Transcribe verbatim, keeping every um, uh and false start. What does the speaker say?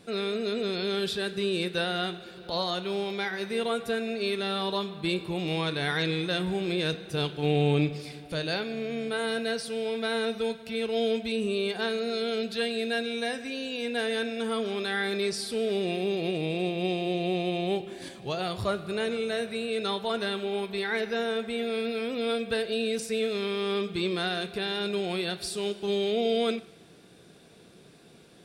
شديدا قالوا معذرة إلى ربكم ولعلهم يتقون فلما نسوا ما ذكروا به أنجينا الذين ينهون عن السوء وأخذنا الذين ظلموا بعذاب بئيس بما كانوا يفسقون